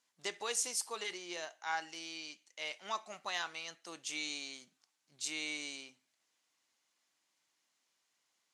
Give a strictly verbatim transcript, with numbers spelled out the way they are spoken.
Depois você escolheria ali é, um acompanhamento de, de